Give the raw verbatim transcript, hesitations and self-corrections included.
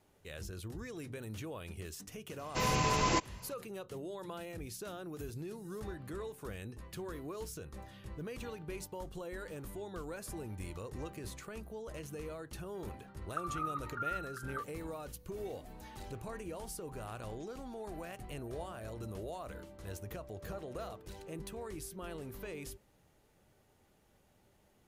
Diaz has really been enjoying his Take It Off, soaking up the warm Miami sun with his new rumored girlfriend, Tori Wilson. The Major League Baseball player and former wrestling diva look as tranquil as they are toned, lounging on the cabanas near A-Rod's pool. The party also got a little more wet and wild in the water as the couple cuddled up and Tori's smiling face